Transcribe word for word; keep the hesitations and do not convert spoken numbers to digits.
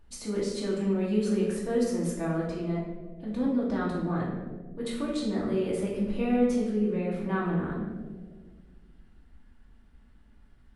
to which children were usually exposed in the scarlet unit have dwindled down to one, which fortunately is a comparatively rare phenomenon.